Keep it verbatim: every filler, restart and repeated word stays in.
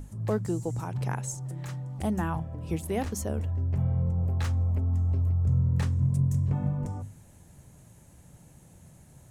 or Google Podcasts. And now, here's the episode.